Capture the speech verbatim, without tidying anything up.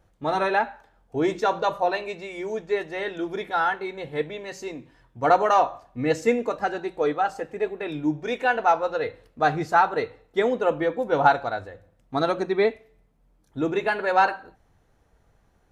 मन रहा which of the following is used as a lubricant in heavy machine बड़ बड़ मशीन कथा जदि कहबा सेतिरे गुटे लुब्रिकेंट बाबद रे बा हिसाब रे केउ द्रव्य को व्यवहार करा जाए मन रखिथिबे लुब्रिकेंट व्यवहार